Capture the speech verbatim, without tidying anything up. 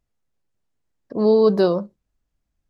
Tudo.